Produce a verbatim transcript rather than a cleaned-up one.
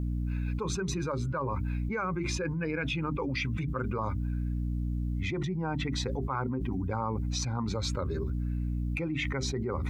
To jsem si zas dala. Já bych se nejradši na to už vyprdla. Žebřiňáček se o pár metrů dál sám zastavil. Keliška seděla v